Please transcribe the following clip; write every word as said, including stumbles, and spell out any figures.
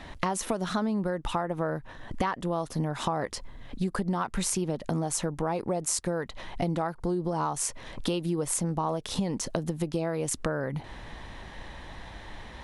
As for the hummingbird part of her, that dwelt in her heart. You could not perceive it unless her bright red skirt and dark blue blouse gave you a symbolic hint of the vagarious bird.